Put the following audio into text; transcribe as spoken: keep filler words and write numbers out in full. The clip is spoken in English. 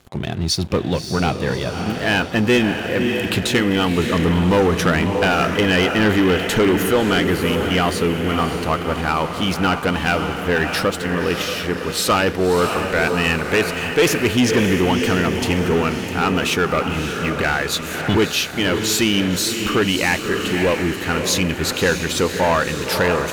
Man, he says, but look, we're not there yet. Uh, and then uh, continuing on with on the M O A train, uh, in an interview with Total Film magazine, he also went on to talk about how he's not going to have a very trusting relationship with Cyborg or Batman. Basically, he's going to be the one coming on the team going, I'm not sure about you, you guys, which, you know, seems pretty accurate to what we've kind of seen of his character so far in the trailers.